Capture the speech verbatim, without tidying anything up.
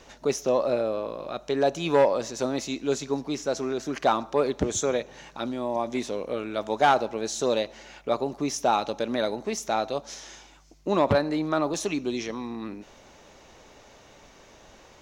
Questo eh, appellativo secondo me si, lo si conquista sul, sul campo. Il professore, a mio avviso, l'avvocato professore lo ha conquistato, per me l'ha conquistato. Uno prende in mano questo libro e dice